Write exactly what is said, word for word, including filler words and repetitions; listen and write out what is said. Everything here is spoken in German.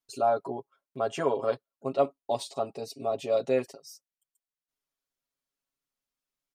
des Lago Maggiore und am Ostrand des Maggia-Deltas.